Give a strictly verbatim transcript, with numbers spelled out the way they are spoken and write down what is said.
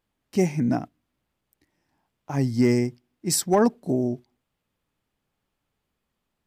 कहना। आइए इस वर्ड को